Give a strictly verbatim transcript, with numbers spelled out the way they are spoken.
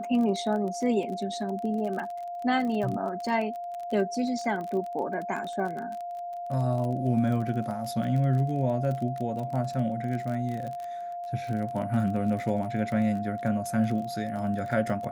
听你说你是研究生毕业嘛，那你有没有在有继续想读博的打算呢？呃，我没有这个打算，因为如果我要再读博的话，像我这个专业，就是网上很多人都说嘛，这个专业你就是干到三十五岁，然后你就要开始赚管